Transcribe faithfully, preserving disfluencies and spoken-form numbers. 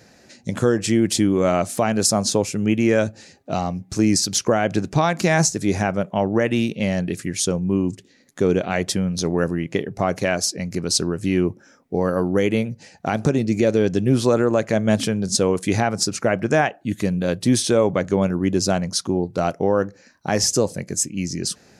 Encourage you to uh, find us on social media. Um, please subscribe to the podcast if you haven't already. And if you're so moved, go to iTunes or wherever you get your podcasts and give us a review or a rating. I'm putting together the newsletter, like I mentioned. And so if you haven't subscribed to that, you can uh, do so by going to redesigning school dot org. I still think it's the easiest